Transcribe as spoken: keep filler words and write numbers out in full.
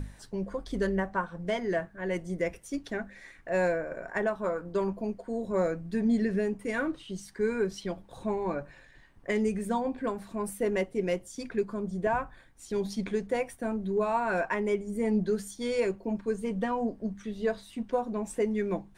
Ce concours qui donne la part belle à la didactique. Hein. Euh, alors, dans le concours deux mille vingt et un, puisque si on reprend un exemple en français mathématiques, le candidat, si on cite le texte, hein, doit analyser un dossier composé d'un ou, ou plusieurs supports d'enseignement.